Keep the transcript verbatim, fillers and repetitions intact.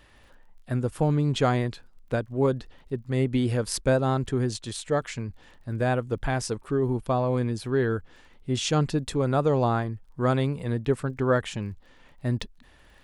And the foaming giant, that would, it may be, have sped on to his destruction, and that of the passive crew who follow in his rear, is shunted to another line, running in a different direction, and